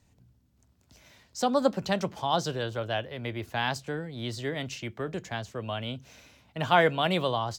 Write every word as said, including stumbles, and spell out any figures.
Some of the potential positives are that it may be faster, easier, and cheaper to transfer money, and higher money velocity